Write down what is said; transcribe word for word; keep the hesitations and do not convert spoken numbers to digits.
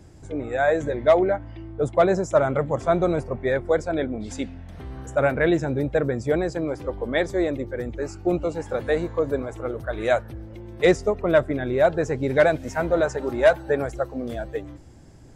unidades del Gaula, los cuales estarán reforzando nuestro pie de fuerza en el municipio. Estarán realizando intervenciones en nuestro comercio y en diferentes puntos estratégicos de nuestra localidad. Esto con la finalidad de seguir garantizando la seguridad de nuestra comunidad.